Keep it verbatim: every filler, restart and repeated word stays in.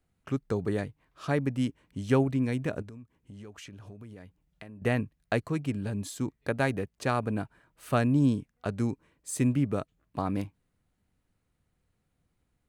ꯀꯟꯀ꯭ꯂꯨꯗ ꯇꯧꯕ ꯌꯥꯏ ꯍꯥꯏꯕꯗꯤ ꯌꯧꯔꯤꯉꯩꯗ ꯑꯗꯨꯝ ꯌꯧꯁꯤꯜꯍꯧꯕ ꯌꯥꯏ ꯑꯦꯟ ꯗꯦꯟ ꯑꯩꯈꯣꯏꯒꯤ ꯂꯟꯆꯁꯨ ꯀꯗꯥꯏꯗ ꯆꯥꯕꯅ ꯐꯅꯤ ꯑꯗꯨ ꯁꯤꯟꯕꯤꯕ ꯄꯥꯝꯃꯦ꯫